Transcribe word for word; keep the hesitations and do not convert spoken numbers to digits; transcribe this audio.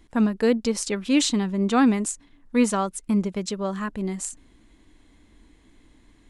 From a good distribution of enjoyments results individual happiness.